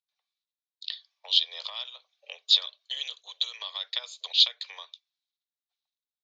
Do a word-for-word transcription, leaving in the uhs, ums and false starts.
En général, on tient une ou deux maracas dans chaque main.